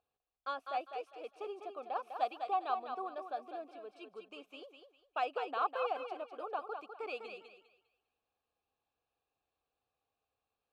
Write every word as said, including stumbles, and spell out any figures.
ఆ సైక్లిస్ట్ హెచ్చరించకుండా సరిగ్గా నా ముందు ఉన్న సందులోంచి వచ్చి గుద్దీసి పైగా నాపై అరిచినప్పుడు నాకు తిక్కరేగింది.